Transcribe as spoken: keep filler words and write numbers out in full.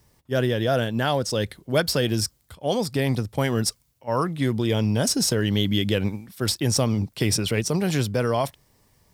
yada, yada, yada. And now it's like website is almost getting to the point where it's arguably unnecessary, maybe again, for in some cases, right? Sometimes you're just better off